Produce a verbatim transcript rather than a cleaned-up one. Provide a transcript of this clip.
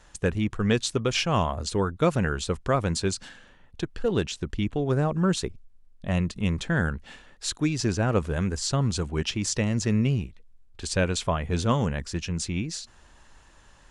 that he permits the bashas, or governors of provinces, to pillage the people without mercy, and in turn squeezes out of them the sums of which he stands in need, to satisfy his own exigencies.